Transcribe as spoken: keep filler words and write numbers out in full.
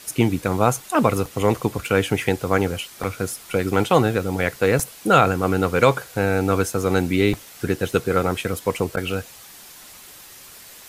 Wszystkim witam Was, a bardzo w porządku po wczorajszym świętowaniu, wiesz, trochę jest człowiek zmęczony, wiadomo jak to jest, no ale mamy nowy rok, nowy sezon N B A, który też dopiero nam się rozpoczął, także